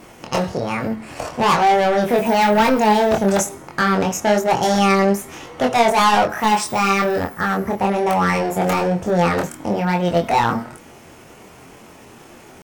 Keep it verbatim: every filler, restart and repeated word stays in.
and P M. That way when we prepare one day, we can just um, expose the A Ms, get those out, crush them, um, put them in the ones, and then P Ms, and you're ready to go.